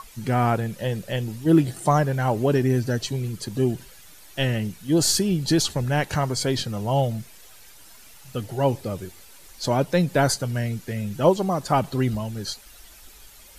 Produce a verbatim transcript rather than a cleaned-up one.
God and, and, and really finding out what it is that you need to do. And you'll see just from that conversation alone, the growth of it. So I think that's the main thing. Those are my top three moments.